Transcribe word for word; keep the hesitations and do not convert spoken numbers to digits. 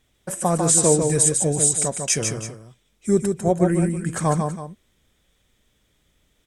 If Father saw this old sculpture, he would probably become